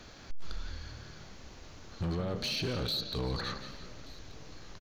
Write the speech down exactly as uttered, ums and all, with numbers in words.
Вообще, Астор.